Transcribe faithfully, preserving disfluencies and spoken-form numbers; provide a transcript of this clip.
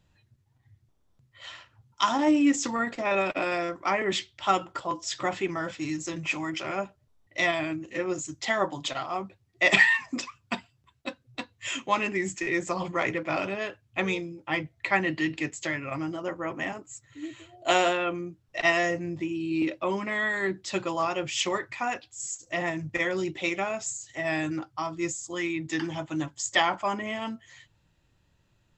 I used to work at an Irish pub called Scruffy Murphy's in Georgia, and it was a terrible job. And one of these days I'll write about it. I mean, I kind of did get started on another romance. Um, and the owner took a lot of shortcuts and barely paid us, and obviously didn't have enough staff on hand.